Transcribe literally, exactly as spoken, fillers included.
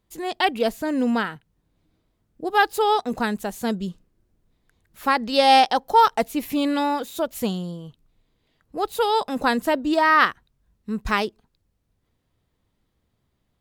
tene aduasa num a wobeto nkwantasa bi. Fadeɛ ɛkɔ atifi no so tee. Woto nkwanta bia mpai.